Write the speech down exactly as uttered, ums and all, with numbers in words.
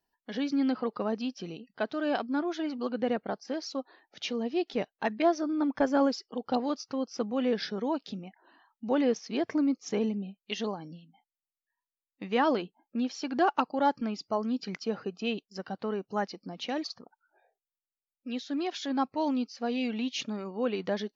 жизненных руководителей, которые обнаружились благодаря процессу в человеке, обязанном, казалось, руководствоваться более широкими, более светлыми целями и желаниями. Вялый, не всегда аккуратный исполнитель тех идей, за которые платит начальство, не сумевший наполнить своей личной волей даже